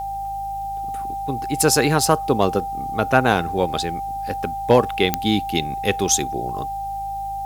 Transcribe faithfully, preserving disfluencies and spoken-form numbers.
itse asiassa ihan sattumalta mä tänään huomasin, että Board Game Geekin etusivuun on